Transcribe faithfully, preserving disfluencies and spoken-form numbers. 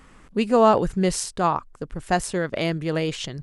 We go out with Miss Stock, the professor of ambulation,